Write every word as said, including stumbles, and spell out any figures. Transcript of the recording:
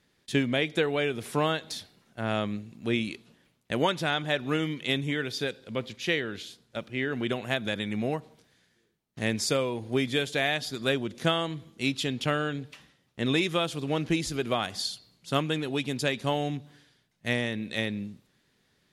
to make their way to the front. Um, we, at one time, had room in here to set a bunch of chairs up here, and we don't have that anymore. And so we just asked that they would come, each in turn, and leave us with one piece of advice, something that we can take home and and